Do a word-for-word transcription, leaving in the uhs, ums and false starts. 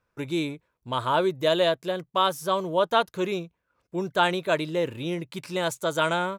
भुरगीं म्हाविद्यालयांतल्यान पास जावन वतात खरीं, पूण तांणी काडिल्लें रीण कितलें आसता जाणा?